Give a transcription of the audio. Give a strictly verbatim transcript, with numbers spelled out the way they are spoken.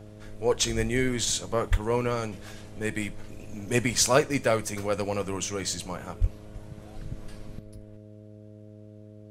watching the news about Corona and maybe maybe slightly doubting whether one of those races might happen?